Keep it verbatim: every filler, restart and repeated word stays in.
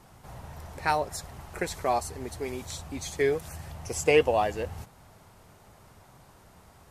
pallets crisscross in between each each two to stabilize it.